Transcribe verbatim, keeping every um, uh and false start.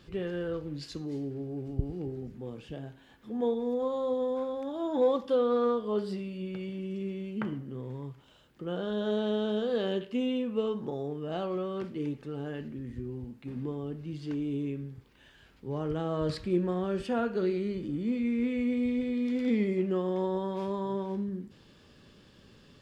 Plaintivement vers le déclin du jour qui me disait voilà ce qui me chagrine.